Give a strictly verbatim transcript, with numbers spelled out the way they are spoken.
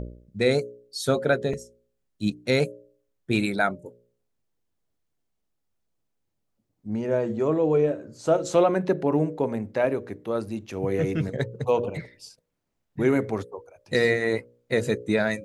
D. Sócrates y E. Pirilampo. Mira, yo lo voy a, so- solamente por un comentario que tú has dicho, voy a irme por Sócrates. Voy a irme por Sócrates. Eh, efectivamente.